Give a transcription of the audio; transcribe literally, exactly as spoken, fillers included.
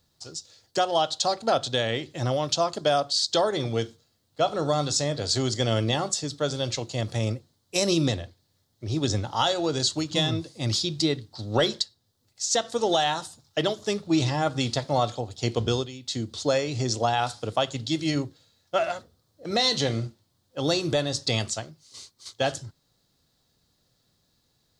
Got a lot to talk about today, and I want to talk about starting with Governor Ron DeSantis, who is going to announce his presidential campaign any minute. And he was in Iowa this weekend, mm. and he did great, except for the laugh. I don't think we have the technological capability to play his laugh, but if I could give you, uh, imagine Elaine Bennis dancing. That's